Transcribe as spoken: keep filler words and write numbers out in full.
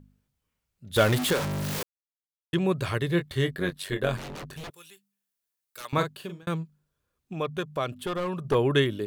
ଜାଣିଚ, ଆଜି ମୁଁ ଧାଡ଼ିରେ ଠିକ୍‌ରେ ଛିଡ଼ା ହେଇନଥିଲି ବୋଲି କାମାକ୍ଷୀ ମ୍ୟା'ମ୍ ମତେ ପାଞ୍ଚ ରାଉଣ୍ଡ ଦଉଡ଼େଇଲେ!